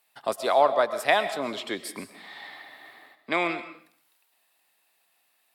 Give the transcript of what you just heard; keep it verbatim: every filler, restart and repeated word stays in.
als die Arbeit des Herrn zu unterstützen. Nun,